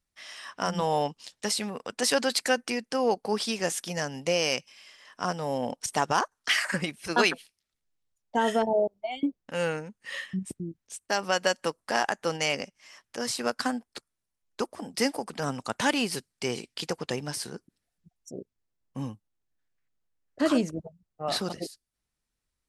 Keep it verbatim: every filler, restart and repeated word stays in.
あの、私も、私はどっちかっていうと、コーヒーが好きなんで、あの、スタバすごあ、い、スタバをね。うん。うん。スタバだとか、あとね、私は関東、どこ、全国なのか、タリーズって聞いたことあります？うん。タリーズがある。そうです。